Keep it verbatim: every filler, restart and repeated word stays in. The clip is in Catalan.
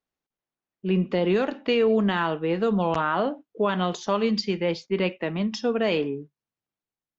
L'interior té un albedo molt alt quan el sol incideix directament sobre ell.